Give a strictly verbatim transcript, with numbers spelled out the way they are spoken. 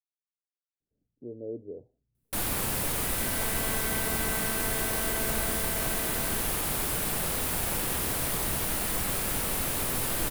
your major.